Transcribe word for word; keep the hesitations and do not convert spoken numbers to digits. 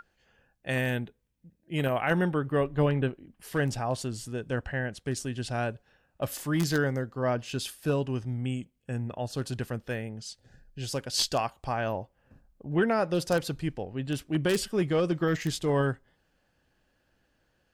And, you know, I remember gro- going to friends' houses that their parents basically just had a freezer in their garage just filled with meat and all sorts of different things, just like a stockpile. We're not those types of people. We just, we basically go to the grocery store,